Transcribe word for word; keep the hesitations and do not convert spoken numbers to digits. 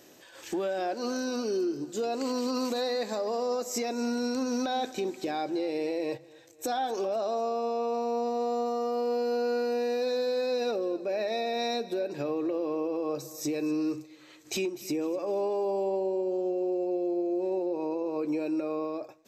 Vườn duyên bê hậu xiên na kim chạm nhẹ trang ơi bé duyên hậu lô xiên kim siêu ô nhuận ô